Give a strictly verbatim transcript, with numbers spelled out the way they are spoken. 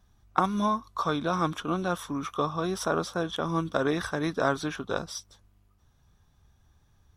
اما کایلا همچنان در فروشگاه‌های سراسر جهان برای خرید عرضه شده است.